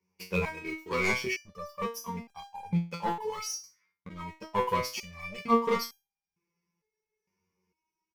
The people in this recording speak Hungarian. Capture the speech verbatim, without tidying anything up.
talán erőforrás, és mutathatsz, amit, amit te akarsz, meg amit te akarsz csinálni, akkor az